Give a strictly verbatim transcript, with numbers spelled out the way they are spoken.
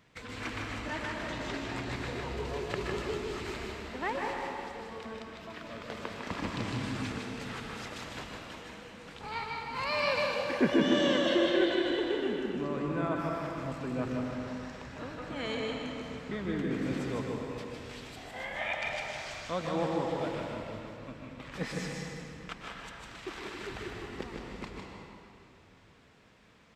Давай. No, enough. Not enough. Okay. Here, maybe. Let's go. Okay, walk, walk, walk.